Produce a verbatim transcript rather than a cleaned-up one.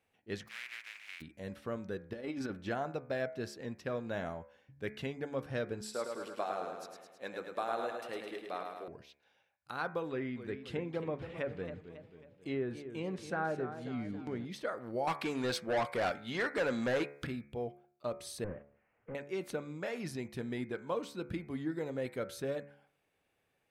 is great, and from the days of John the Baptist until now, the kingdom of heaven suffers violence, and the violent take it by force. I believe the kingdom of heaven is inside of you. When you start walking this walk out, you're going to make people upset. And it's amazing to me that most of the people you're going to make upset